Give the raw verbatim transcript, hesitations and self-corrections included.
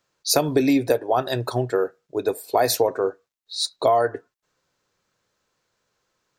Some believe that one encounter with the flyswatter scarred